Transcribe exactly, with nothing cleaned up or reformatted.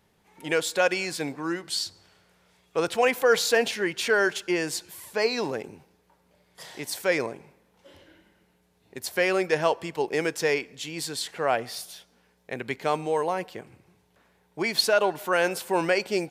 you know, studies and groups. But the twenty-first century church is failing. It's failing. It's failing to help people imitate Jesus Christ and to become more like him. We've settled, friends, for making